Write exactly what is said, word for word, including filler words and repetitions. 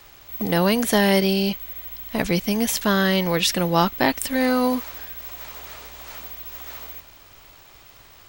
No anxiety. Everything is fine. We're just going to walk back through.